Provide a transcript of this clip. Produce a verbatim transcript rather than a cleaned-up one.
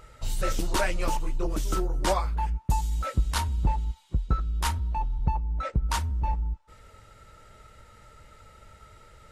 C'est sureños, we doing surwa.